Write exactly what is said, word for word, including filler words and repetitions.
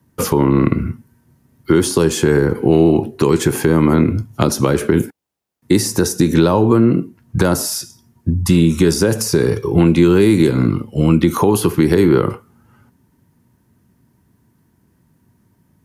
von österreichischen oder deutschen Firmen als Beispiel, ist, dass die glauben, dass die Gesetze und die Regeln und die Codes of Behavior